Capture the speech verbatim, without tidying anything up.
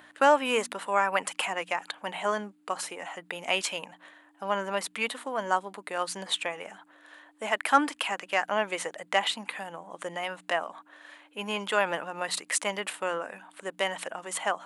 Twelve years before I went to Kattegat, when Helen Bossier had been eighteen, and one of the most beautiful and lovable girls in Australia, there had come to Kattegat on a visit a dashing colonel of the name of Bell, in the enjoyment of a most extended furlough for the benefit of his health.